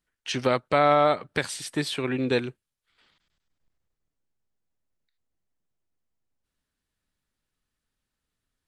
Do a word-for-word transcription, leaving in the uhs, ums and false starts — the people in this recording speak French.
Tu vas pas persister sur l'une d'elles.